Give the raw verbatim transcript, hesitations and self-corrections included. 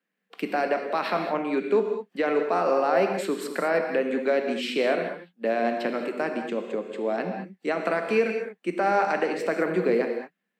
Kita ada Paham on YouTube. Jangan lupa like, subscribe, dan juga di-share. Dan channel kita di Cuap Cuap Cuan. Yang terakhir, kita ada Instagram juga ya.